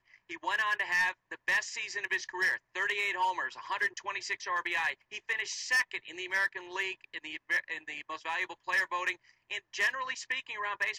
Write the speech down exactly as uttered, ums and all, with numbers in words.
He went on to have the best season of his career, thirty-eight homers, one hundred twenty-six R B I. He finished second in the American League in the in the most valuable player voting. And generally speaking, around baseball,